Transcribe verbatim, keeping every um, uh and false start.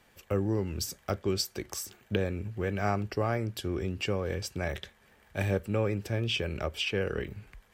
a room's acoustics, then when I'm trying to enjoy a snack, I have no intention of sharing.